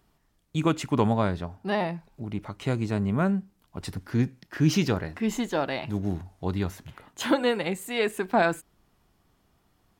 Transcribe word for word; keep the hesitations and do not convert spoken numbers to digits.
이거 짚고 넘어가야죠. 네. 우리 박희아 기자님은 어쨌든 그, 그 시절에 그 시절에 누구 어디였습니까? 저는 에스이에스파였어요.